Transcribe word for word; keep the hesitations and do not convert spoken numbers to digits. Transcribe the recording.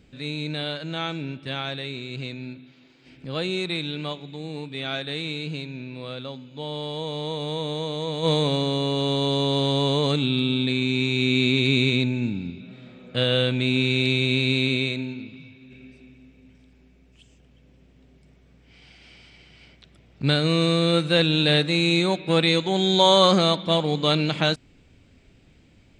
الذين أنعمت عليهم غير المغضوب عليهم ولا الضالين آمين. من ذا الذي يقرض الله قرضا حسنا